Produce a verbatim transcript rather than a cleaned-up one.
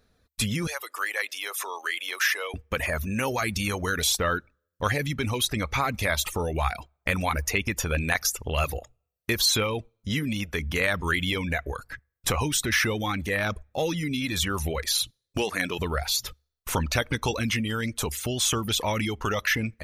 Do you have a great idea for a radio show, but have no idea where to start? Or have you been hosting a podcast for a while and want to take it to the next level? If so, you need the Gab Radio Network. To host a show on Gab, all you need is your voice. We'll handle the rest. From technical engineering to full-service audio production